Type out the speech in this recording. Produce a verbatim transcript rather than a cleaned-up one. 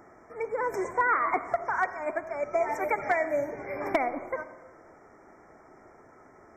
Mickey Mouse is fat. Okay, okay, thanks for confirming. Okay.